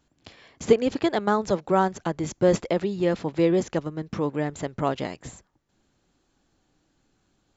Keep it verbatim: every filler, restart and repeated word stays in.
Significant amounts of grants are disbursed every year for various government programmes and projects